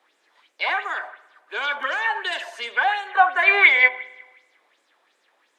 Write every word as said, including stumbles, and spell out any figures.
Ever, the grandest event of the year.